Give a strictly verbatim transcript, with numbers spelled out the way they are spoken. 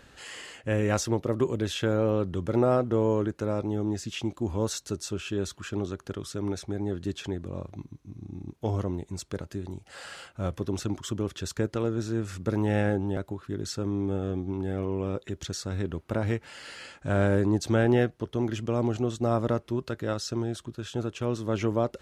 Já jsem opravdu odešel do Brna, do literárního měsíčníku Host, což je zkušenost, za kterou jsem nesmírně vděčný, byla ohromně inspirativní. Potom jsem působil v České televizi v Brně, nějakou chvíli jsem měl i přesahy do Prahy. Nicméně potom, když byla možnost návratu, tak já jsem ji skutečně začal zvažovat